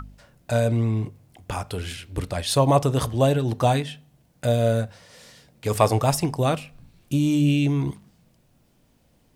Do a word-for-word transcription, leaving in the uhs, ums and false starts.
Um, pá, atores brutais. Só a malta da Reboleira, locais, uh, que ele faz um casting, claro, e...